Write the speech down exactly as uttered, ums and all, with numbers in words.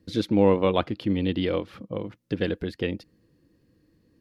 It's just more of a like a community of of developers getting to